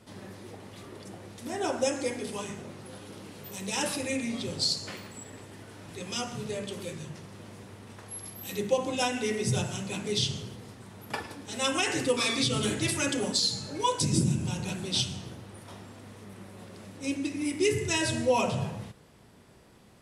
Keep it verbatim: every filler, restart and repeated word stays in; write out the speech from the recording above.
Many of them came before him, and they had three regions. The man put them together. And the popular name is amalgamation. And I went into my dictionary, different ones. What is amalgamation? In the business world,